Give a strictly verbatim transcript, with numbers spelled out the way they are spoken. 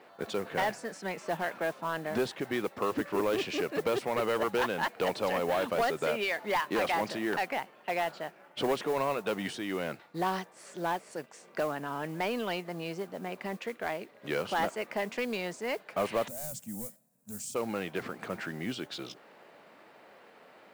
It's okay. Absence makes the heart grow fonder. This could be the perfect relationship, the best one I've ever been in. Don't tell my wife I once said that. Once a year, yeah. Yes, I once a year. Okay, I gotcha. So what's going on at W C U N? Lots, lots of going on. Mainly the music that made country great. Yes. Classic no. country music. I was about to ask you, what? There's so many different country musics.